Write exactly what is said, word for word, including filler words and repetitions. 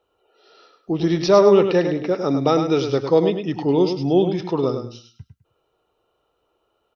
Utilitzava una tècnica amb bandes de còmic i colors molt discordants.